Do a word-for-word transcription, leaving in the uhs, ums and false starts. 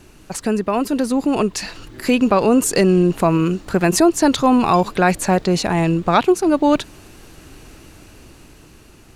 Das können Sie bei uns untersuchen und kriegen bei uns in, vom Präventionszentrum auch gleichzeitig ein Beratungsangebot.